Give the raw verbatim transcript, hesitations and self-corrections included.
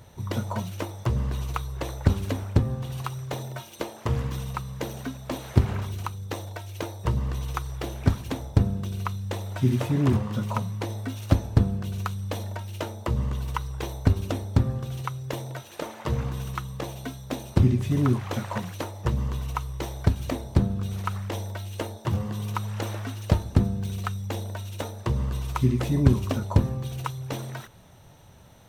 nokta com. Telifil nokta com. Telifil nokta com. Telifil nokta com.